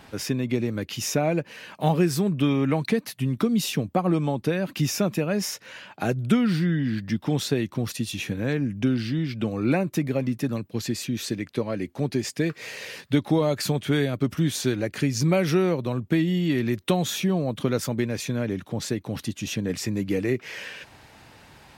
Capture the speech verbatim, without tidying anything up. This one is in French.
sénégalais Macky Sall, en raison de l'enquête d'une commission parlementaire qui s'intéresse à deux juges du Conseil constitutionnel, deux juges dont l'intégralité dans le processus électoral est contestée. De quoi accentuer un peu plus la crise majeure dans le pays et les tensions entre l'Assemblée nationale et le Conseil constitutionnel sénégalais.